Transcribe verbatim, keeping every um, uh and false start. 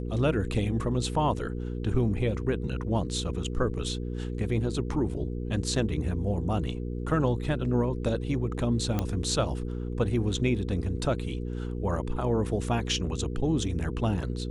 A letter came from his father, to whom he had written at once of his purpose, giving his approval and sending him more money. Colonel Kenton wrote that he would come south himself, but he was needed in Kentucky, where a powerful faction was opposing their plans.